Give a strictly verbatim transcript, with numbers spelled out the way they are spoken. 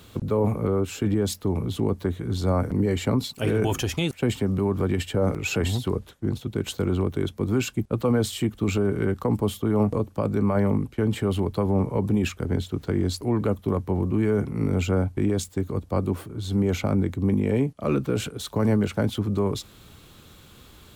do trzydziestu złotych za miesiąc. A ile było wcześniej? Wcześniej było dwadzieścia sześć mhm. złotych, więc tutaj cztery złote jest podwyżki. Natomiast ci, którzy kompostują odpady, mają pięciozłotową obniżkę, więc tutaj jest ulga, która powoduje, że jest tych odpadów zmieszanych mniej, ale też skłania mieszkańców do